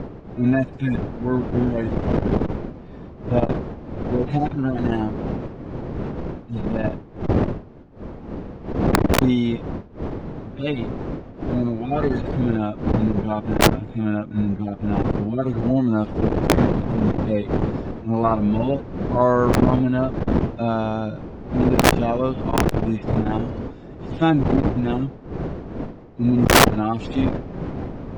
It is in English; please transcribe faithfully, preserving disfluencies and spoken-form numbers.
And that's good. We're, we're ready for it. But what's happening right now is that the bait, when the water is coming up and then dropping out, coming up and then dropping out, the water's warm enough to in the bait. And a lot of mullet are roaming up uh, into the shallows off of these canals. It's time to get to know. And then you put an offshoot.